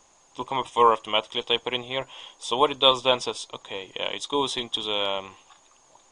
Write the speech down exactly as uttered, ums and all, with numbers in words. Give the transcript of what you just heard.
it will come up for automatically type it in here. So what it does then says, okay, yeah, it goes into the um,